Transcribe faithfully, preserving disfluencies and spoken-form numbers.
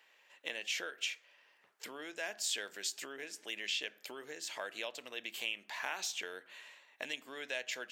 in a church. Through that service, through his leadership, through his heart, he ultimately became pastor and then grew that church